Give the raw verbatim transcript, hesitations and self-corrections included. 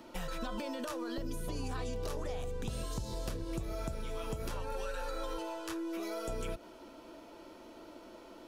Now bend it over, let me see how you throw that, bitch. You ever fuck with her?